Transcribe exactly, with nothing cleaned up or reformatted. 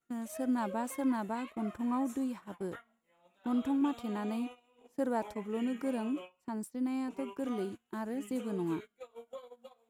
सोरनाबा सोरनाबा गन्थङाव दै हाबो। गन्थं माथेनानै सोरबा थब्ल'नो गोरों, सानस्रिनायाथ' गोरलै आरो जेबो नङा।